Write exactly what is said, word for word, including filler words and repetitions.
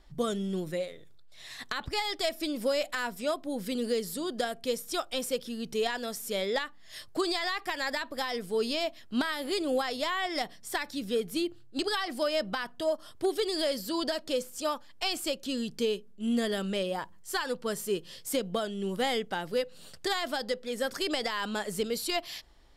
bonne nouvelle. Après elle te fin voye avion pour venir résoudre question insécurité à dans ciel là, kounya la Canada pral voye Marine Royale, ça qui veut dire il pral voye bateau pour venir résoudre question insécurité dans la mer. Ça nous pense c'est bonne nouvelle pas vrai. Trêve de plaisanterie mesdames et messieurs.